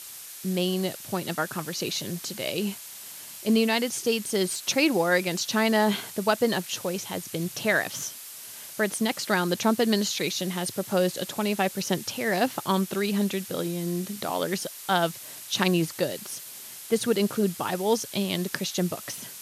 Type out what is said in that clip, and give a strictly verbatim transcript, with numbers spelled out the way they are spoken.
main point of our conversation today. In the United States' trade war against China, the weapon of choice has been tariffs. For its next round, the Trump administration has proposed a twenty-five percent tariff on three hundred billion dollars of Chinese goods. This would include Bibles and Christian books.